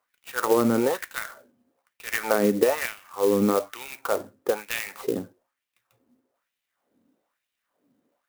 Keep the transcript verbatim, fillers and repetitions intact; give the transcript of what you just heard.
Червона нитка – керівна ідея, головна думка, тенденція.